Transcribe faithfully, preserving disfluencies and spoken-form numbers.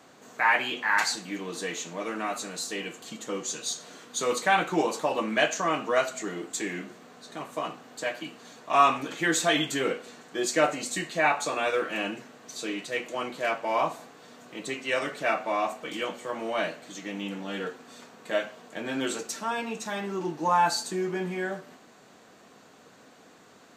fatty acid utilization, whether or not it's in a state of ketosis. So it's kind of cool. It's called a Metron breath tube. It's kind of fun, techie. Um, here's how you do it. It's got these two caps on either end. So you take one cap off, and you take the other cap off, but you don't throw them away because you're going to need them later. Okay? And then there's a tiny, tiny little glass tube in here.